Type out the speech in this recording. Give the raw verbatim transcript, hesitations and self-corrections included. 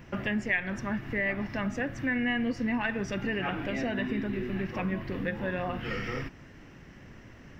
Potensieren som har vært godt ansett, men nå som vi har rosa tredje data, så er det fint at vi får brukt dem i oktober for å